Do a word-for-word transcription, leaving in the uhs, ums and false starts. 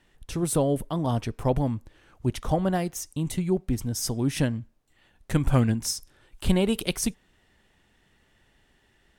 to resolve a larger problem, which culminates into your business solution. Components. Kinetic execution.